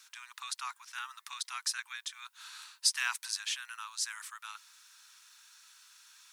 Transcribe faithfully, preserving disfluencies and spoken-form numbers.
doing a postdoc with them, and the postdoc segued to a staff position, and I was there for about